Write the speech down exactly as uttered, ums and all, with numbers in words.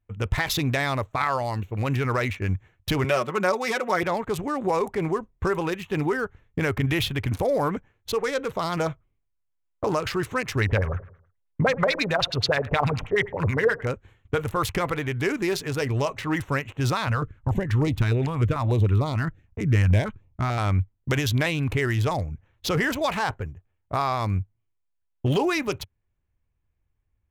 the passing down of firearms from one generation to another. But no, we had to wait on because we're woke and we're privileged and we're, you know, conditioned to conform. So we had to find a, a luxury French retailer. Maybe that's the sad commentary on America, that the first company to do this is a luxury French designer or French retailer. Louis Vuitton was a designer. He did now. Um, but his name carries on. So here's what happened. Um, Louis Vuitton